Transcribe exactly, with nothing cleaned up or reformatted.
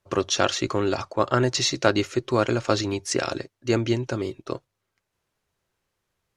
Approcciarsi con l'acqua ha necessità di effettuare la fase iniziale, di ambientamento.